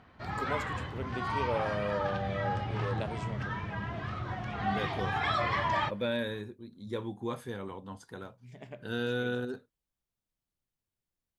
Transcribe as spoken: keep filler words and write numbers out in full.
Comment est-ce que tu pourrais me décrire euh, la région? D'accord. Ah ben, il y a beaucoup à faire alors dans ce cas-là. Euh,